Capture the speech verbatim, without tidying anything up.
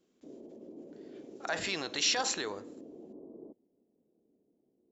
афина ты счастлива